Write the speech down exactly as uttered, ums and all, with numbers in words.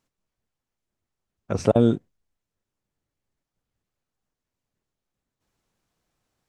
اصلا